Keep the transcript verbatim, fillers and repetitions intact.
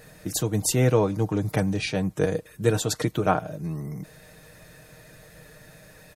il suo pensiero, il nucleo incandescente della sua scrittura.